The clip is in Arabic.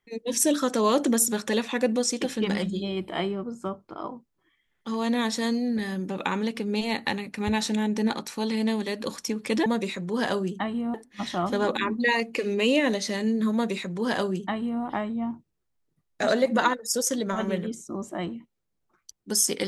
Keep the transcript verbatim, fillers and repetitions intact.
نفس الخطوات بس باختلاف حاجات بسيطة في المقادير. الكميات، ايوه بالظبط اه. هو انا عشان ببقى عاملة كمية، انا كمان عشان عندنا اطفال هنا ولاد اختي وكده هما بيحبوها قوي. ايوه ما شاء فببقى الله. عاملة كمية علشان هما بيحبوها قوي. ايوه ايوه. اقول لك بقى عشان على الصوص اللي قولي لي بعمله. الصوص، ايوه. بصي،